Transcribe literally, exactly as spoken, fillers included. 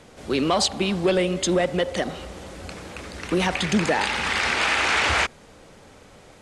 We must be willing to admit them. We have to do that.